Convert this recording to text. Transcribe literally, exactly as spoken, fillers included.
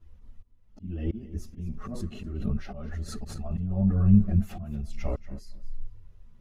DeLay is being prosecuted on charges of money laundering and finance charges.